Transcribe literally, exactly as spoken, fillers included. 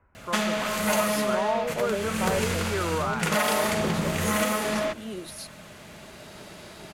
Small or meteorite used